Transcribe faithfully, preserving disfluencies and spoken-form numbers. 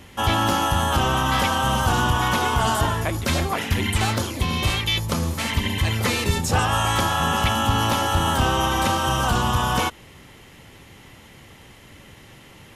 Hey, do they like pizza? And feeding time.